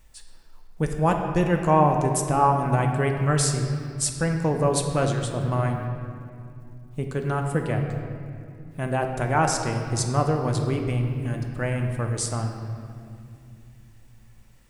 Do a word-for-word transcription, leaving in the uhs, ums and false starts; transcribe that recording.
With what bitter gall didst thou in thy great mercy sprinkle those pleasures of mine? He could not forget, and at Tagaste his mother was weeping and praying for her son.